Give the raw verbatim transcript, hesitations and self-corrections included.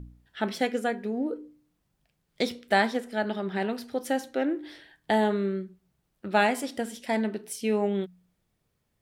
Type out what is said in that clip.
habe ich halt gesagt, du, ich, da ich jetzt gerade noch im Heilungsprozess bin, ähm, weiß ich, dass ich keine Beziehung